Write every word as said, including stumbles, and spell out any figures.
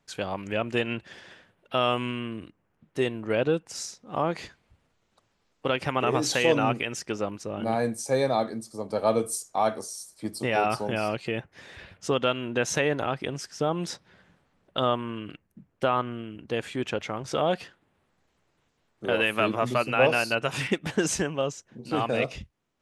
was wir haben. Wir haben den, ähm, den Raditz-Arc. Oder kann man Der einfach ist Saiyan Arc schon. insgesamt sagen? Nein, Saiyan Arc insgesamt. Der Raditz Arc ist viel zu kurz Ja, ja, sonst. okay. So, dann der Saiyan Arc insgesamt. Ähm, dann der Future Trunks Arc. Ja, Ja, nee, wa- fehlt ein was war? bisschen Nein, nein, was. da fehlt ein bisschen was. Ja. Namek.